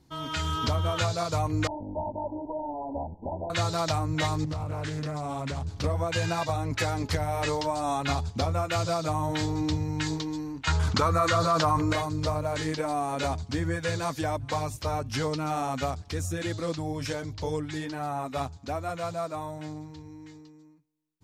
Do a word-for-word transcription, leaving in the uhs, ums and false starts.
Trovate una panca in carovana, da da da da dam, da da da da dam dam da da di da da. Vivete una fiaba stagionata che si riproduce impollinata, da da da da dam.